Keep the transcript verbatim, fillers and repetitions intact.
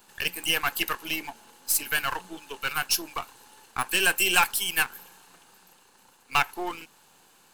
Eric Ndiema, Kieper Plimo, Sylvain Rokundo, Bernard Ciumba, Abdella Di Lachina, ma con